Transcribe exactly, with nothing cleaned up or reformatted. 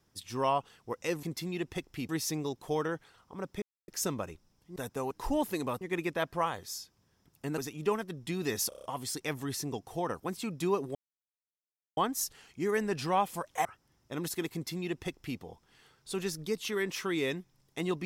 draw where every continue to pick people every single quarter. I'm going to pick somebody. That though, the cool thing about it, you're going to get that prize. And that is that you don't have to do this, obviously, every single quarter. Once you do it once, you're in the draw forever. And I'm just going to continue to pick people. So just get your entry in, and you'll be